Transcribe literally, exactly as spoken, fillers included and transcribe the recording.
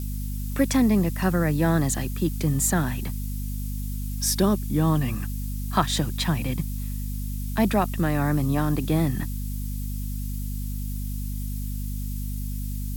pretending to cover a yawn as I peeked inside. "Stop yawning," Hasho chided. I dropped my arm and yawned again.